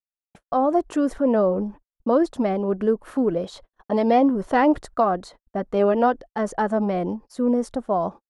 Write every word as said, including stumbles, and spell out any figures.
If all the truth were known, most men would look foolish, and the men who thanked God that they were not as other men soonest of all.